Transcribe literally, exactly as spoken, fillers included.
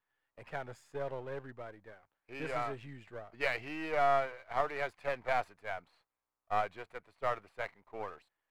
and kind of settle everybody down. He, this uh, is a huge drop. Yeah, he uh, already has ten pass attempts uh, just at the start of the second quarter.